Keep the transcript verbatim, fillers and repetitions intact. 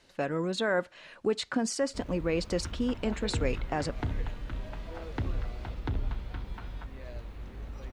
Federal Reserve, which consistently raised its key interest rate as a